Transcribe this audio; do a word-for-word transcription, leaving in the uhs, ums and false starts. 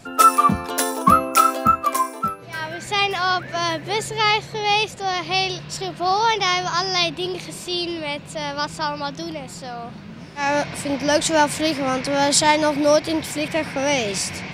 Ja, we zijn op uh, busreis geweest door heel Schiphol en daar hebben we allerlei dingen gezien met uh, wat ze allemaal doen en zo. Ja, ik vind het leuk zo wel vliegen, want we zijn nog nooit in het vliegtuig geweest.